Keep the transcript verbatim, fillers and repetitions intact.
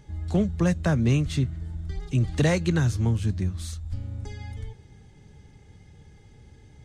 completamente entregue nas mãos de Deus.